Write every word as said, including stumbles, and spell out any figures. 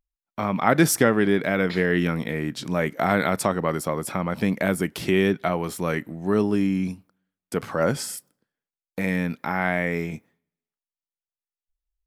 Um, I discovered it at a very young age. Like I, I talk about this all the time. I think as a kid, I was like really depressed, and I